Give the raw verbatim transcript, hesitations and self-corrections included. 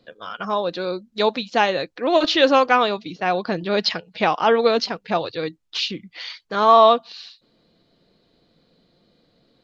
的嘛，然后我就有比赛的，如果去的时候刚好有比赛，我可能就会抢票啊，如果有抢票我就会去，然后